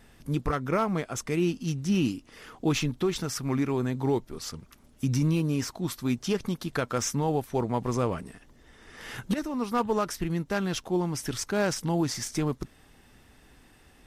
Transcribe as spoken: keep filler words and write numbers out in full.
не программой, а скорее идеей, очень точно сформулированной Гропиусом. Единение искусства и техники как основа формообразования. Для этого нужна была экспериментальная школа-мастерская с новой системой